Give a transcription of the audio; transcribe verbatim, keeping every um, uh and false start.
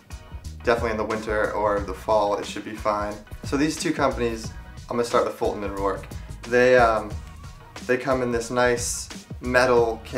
Definitely in the winter or the fall it should be fine. So these two companies, I'm going to start with Fulton and Rourke. They, um, they come in this nice metal